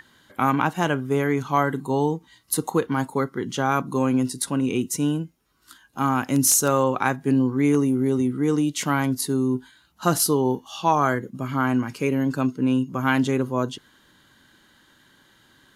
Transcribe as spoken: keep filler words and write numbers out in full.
Um, I've had a very hard goal to quit my corporate job going into twenty eighteen. Uh, and so I've been really, really, really trying to hustle hard behind my catering company, behind J Duvall.